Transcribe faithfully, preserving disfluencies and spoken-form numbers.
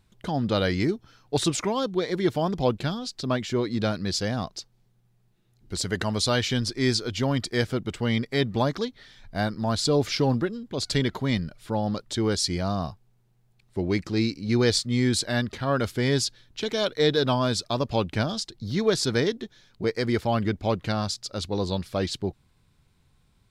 com dot a u or subscribe wherever you find the podcast to make sure you don't miss out. Pacific Conversations is a joint effort between Ed Blakely and myself, Sean Britton, plus Tina Quinn from two S E R. For weekly U S news and current affairs, check out Ed and I's other podcast, U S of Ed, wherever you find good podcasts, as well as on Facebook.